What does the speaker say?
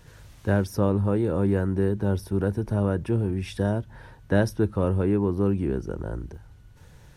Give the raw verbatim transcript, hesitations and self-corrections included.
در سالهای آینده در صورت توجه بیشتر دست به کارهای بزرگی بزنند.